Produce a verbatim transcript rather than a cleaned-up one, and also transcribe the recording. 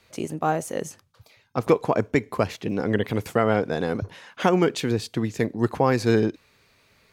and biases. I've got quite a big question I'm going to kind of throw out there now. But how much of this do we think requires a